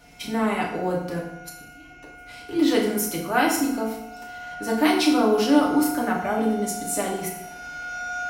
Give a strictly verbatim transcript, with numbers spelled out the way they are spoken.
начиная от или же одиннадцатиклассников, заканчивая уже узконаправленными специалистами.